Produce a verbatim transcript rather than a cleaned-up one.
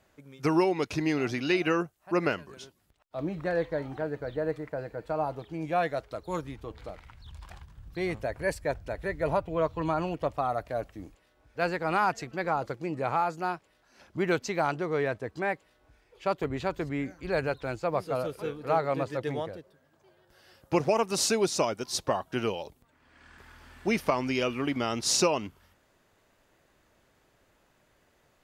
The Roma community leader remembers. A mi gyerekeink, ezek a gyerekek, ezek a családok mind jajgattak, ordítottak, féltek, reszkedtek, reggel hat órakor már nótapára keltünk. De ezek a nácik megálltak minden háznál, büdött cigán dögöljetek meg, stb. stb. Illetlen szavakkal rágalmaztak minket. But what of the suicide that sparked it all? We found the elderly man's son.